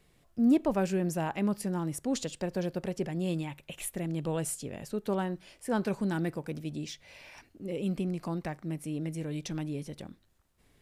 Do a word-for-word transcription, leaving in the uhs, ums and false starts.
nepovažujem za emocionálny spúšťač, pretože to pre teba nie je nejak extrémne bolestivé. Sú to len, si len trochu námeko, keď vidíš intimný kontakt medzi, medzi rodičom a dieťaťom.